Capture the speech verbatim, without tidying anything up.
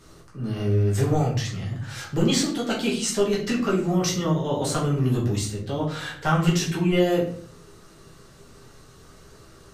wyłącznie, bo nie są to takie historie tylko i wyłącznie o, o samym ludobójstwie. To tam wyczytuje